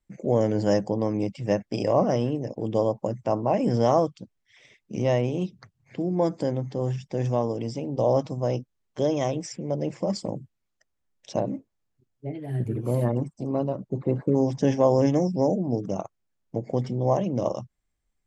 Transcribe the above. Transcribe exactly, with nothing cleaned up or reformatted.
cinco anos a economia estiver pior ainda, o dólar pode estar mais alto, e aí tu mantendo teus, teus valores em dólar, tu vai ganhar em cima da inflação, sabe? Tu Verdade. vai ganhar em cima da, porque tu- os teus valores não vão mudar, vão continuar em dólar.